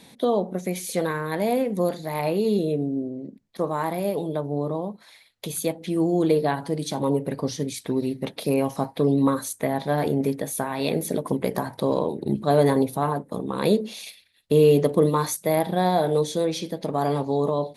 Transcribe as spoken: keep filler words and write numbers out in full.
ambito professionale vorrei mh, trovare un lavoro che sia più legato, diciamo, al mio percorso di studi, perché ho fatto un master in data science, l'ho completato un paio di anni fa ormai, e dopo il master non sono riuscita a trovare lavoro